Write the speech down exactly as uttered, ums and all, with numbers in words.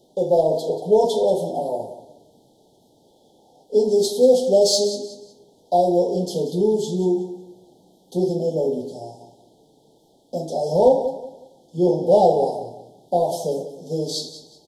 about a quarter of an hour. In this first lesson, I will introduce you to the melodica, and I hope you'll buy one after this